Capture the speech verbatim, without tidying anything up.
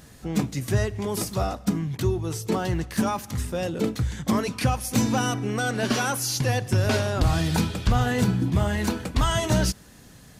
Und die Welt muss warten, du bist meine Kraftquelle. Und die Kopfen warten an der Raststätte. Mein, mein, mein, meine